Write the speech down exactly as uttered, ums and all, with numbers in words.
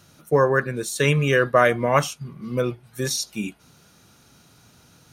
forward in the same year by Moshe Milevsky.